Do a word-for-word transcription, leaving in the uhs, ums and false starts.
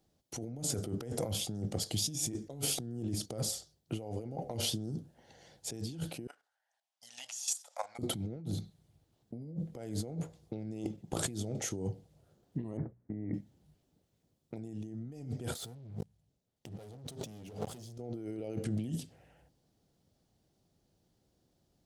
Pour moi, ça peut pas être infini. Parce que si c'est infini l'espace, genre vraiment infini, ça veut dire que il existe un autre monde où, par exemple, on est présent, tu vois. Ouais. Et on est les mêmes personnes. Et par exemple, toi, t'es genre président de la République.